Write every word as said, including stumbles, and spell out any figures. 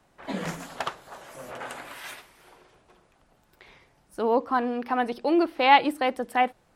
So kann, kann man sich ungefähr Israel zur Zeit